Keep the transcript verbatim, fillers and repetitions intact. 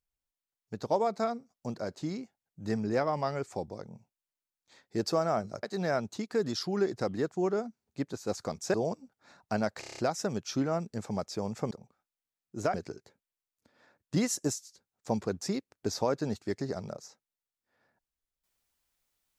Mit Robotern und I T dem Lehrermangel vorbeugen. Hierzu eine Einleitung. Seit in der Antike die Schule etabliert wurde, gibt es das Konzept einer Klasse mit Schülern Informationen vermitteln. Vermittelt. Dies ist vom Prinzip bis heute nicht wirklich anders.